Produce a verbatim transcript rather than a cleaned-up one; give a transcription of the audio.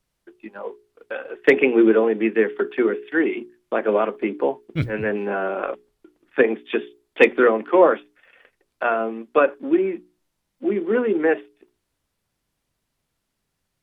you know, uh, thinking we would only be there for two or three, like a lot of people, and then uh, things just take their own course. Um, but we we really missed